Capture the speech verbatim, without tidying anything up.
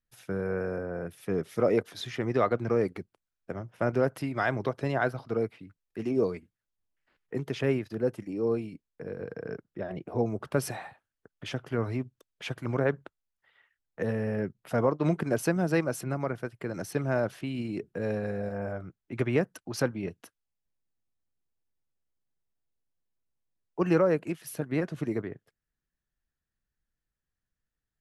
في في في رايك في السوشيال ميديا، وعجبني رايك جدا. تمام. فانا دلوقتي معايا موضوع تاني عايز اخد رايك فيه، الاي اي. انت شايف دلوقتي الاي اي يعني هو مكتسح بشكل رهيب، بشكل مرعب. آه، فبرضه ممكن نقسمها زي ما قسمناها المره اللي فاتت كده، نقسمها في آه، ايجابيات وسلبيات. قول لي رايك ايه في السلبيات وفي الايجابيات.